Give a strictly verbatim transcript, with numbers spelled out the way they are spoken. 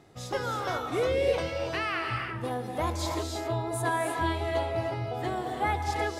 The vegetables are here. The vegetables